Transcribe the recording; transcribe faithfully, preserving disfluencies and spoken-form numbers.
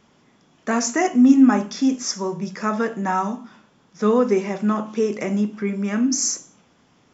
Does that mean my kids will be covered now though they have not paid any premiums